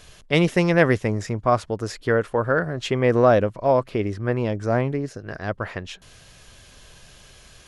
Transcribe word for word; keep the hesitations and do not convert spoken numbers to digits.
Anything and everything seemed possible to secure it for her, and she made light of all Katie's many anxieties and apprehensions.